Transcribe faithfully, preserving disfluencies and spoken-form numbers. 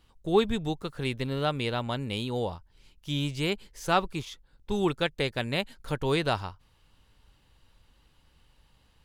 कोई बी बुक खरीदने दा मेरा मन नेईं होआ की जे सब किश धूड़-घट्टे कन्नै खटोए दा हा।